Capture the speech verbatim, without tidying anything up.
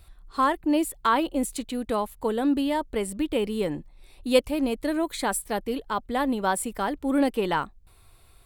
Harkness I institute of Columbia Presbyterian येथे नेत्ररोगशास्त्रातील आपला निवासीकाल पूर्ण केला.